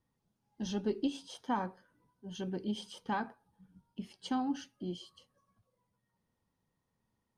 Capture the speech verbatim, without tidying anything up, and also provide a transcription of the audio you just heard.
Żeby iść tak, żeby iść tak i wciąż iść.